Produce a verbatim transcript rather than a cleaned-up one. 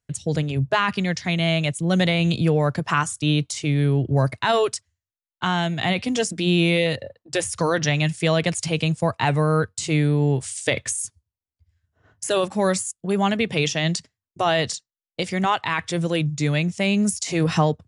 It's holding you back in your training. It's limiting your capacity to work out. Um, and it can just be discouraging and feel like it's taking forever to fix. So of course, we want to be patient, but if you're not actively doing things to help